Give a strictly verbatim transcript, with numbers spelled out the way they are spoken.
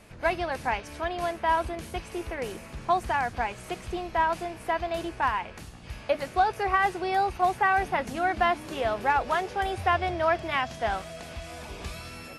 Regular price twenty-one thousand sixty-three dollars. Holzhauer price sixteen thousand seven hundred eighty-five dollars. If it floats or has wheels, Holzhauer's has your best deal. Route one twenty-seven, North Nashville.